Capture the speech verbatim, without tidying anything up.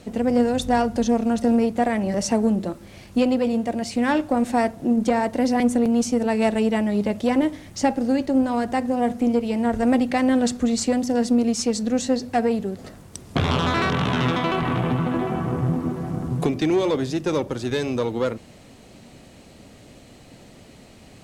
Treballadors d'Altos Hornos del Mediterrani, de Sagunto. I a nivell internacional, quan fa ja tres anys de l'inici de la guerra irano-iraquiana, s'ha produït un nou atac de l'artilleria nord-americana en les posicions de les milícies drusses a Beirut. Continua la visita del president del govern.